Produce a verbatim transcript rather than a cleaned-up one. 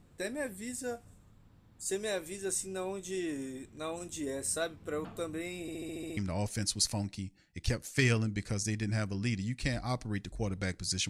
Até me avisa, você me avisa assim na onde, na onde é, sabe? Para eu também. The offense was funky. It kept failing because they didn't have a leader. You can't operate the quarterback position